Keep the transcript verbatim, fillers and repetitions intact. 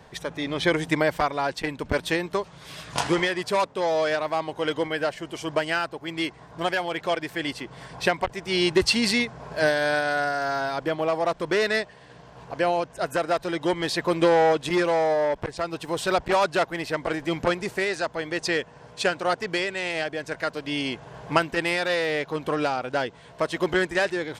Stati, non siamo riusciti mai a farla al cento per cento. duemiladiciotto eravamo con le gomme da asciutto sul bagnato, quindi non abbiamo ricordi felici. Siamo partiti decisi, eh, abbiamo lavorato bene, abbiamo azzardato le gomme il secondo giro pensando ci fosse la pioggia, quindi siamo partiti un po' in difesa, poi invece ci siamo trovati bene e abbiamo cercato di mantenere e controllare. Dai, faccio i complimenti agli altri perché